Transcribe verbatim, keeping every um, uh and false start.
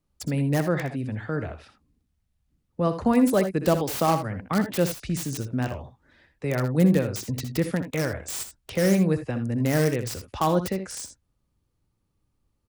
may never have even heard of. Well, coins like the double sovereign aren't just pieces of metal. They are windows into different eras, carrying with them the narratives of politics,